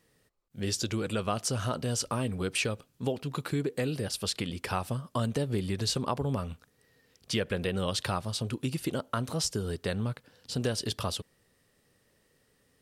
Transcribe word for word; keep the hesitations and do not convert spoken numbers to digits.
Vidste du, at Lavazza har deres egen webshop, hvor du kan købe alle deres forskellige kaffer og endda vælge det som abonnement. De har blandt andet også kaffer, som du ikke finder andre steder i Danmark, som deres espresso.